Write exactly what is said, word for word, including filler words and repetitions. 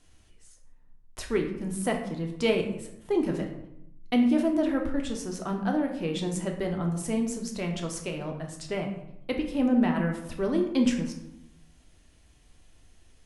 Three consecutive days. Think of it. And given that her purchases on other occasions had been on the same substantial scale as today, it became a matter of thrilling interest